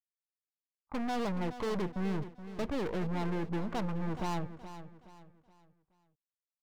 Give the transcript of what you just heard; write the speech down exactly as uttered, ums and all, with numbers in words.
Hôm nay là ngày cô được nghỉ, có thể ở nhà lười biếng cả một ngày dài.